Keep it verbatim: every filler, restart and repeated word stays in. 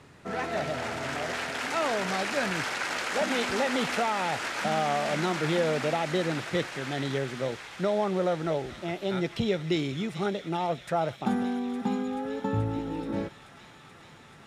Oh, my goodness. Let me, let me try uh, a number here that I did in a picture many years ago. No one will ever know. In, in the key of D. You've hunted and I'll try to find it.